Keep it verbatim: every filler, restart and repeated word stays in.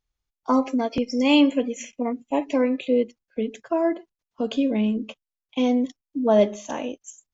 Alternative names for this form factor include crypt card, hockey rink, and wallet size.